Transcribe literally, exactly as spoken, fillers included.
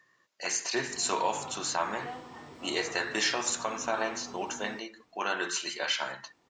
Es trifft so oft zusammen, wie es der Bischofskonferenz notwendig oder nützlich erscheint.